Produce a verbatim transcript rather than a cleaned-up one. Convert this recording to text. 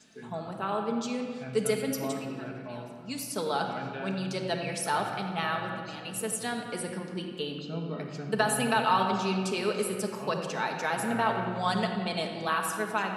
home with Olive and June, the difference between how your nails used to look when you did them yourself and now with the Mani system is a complete game changer. The best thing about Olive and June too is it's a quick dry. Dries in about one minute, lasts for five